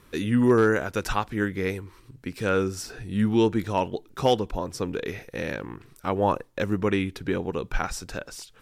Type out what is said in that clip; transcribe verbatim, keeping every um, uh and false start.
you were at the top of your game, because you will be called called upon someday, and I want everybody to be able to pass the test.